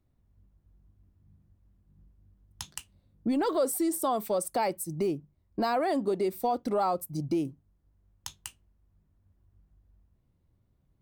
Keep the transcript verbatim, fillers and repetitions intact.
We no go see sun for sky today. Na rain go dey fall throughout the day.